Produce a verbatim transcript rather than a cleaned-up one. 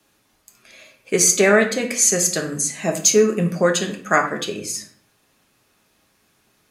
Hysteretic systems have two important properties.